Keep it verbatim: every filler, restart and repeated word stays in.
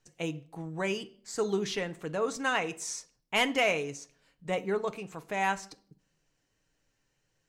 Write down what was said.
a great solution for those nights and days that you're looking for fast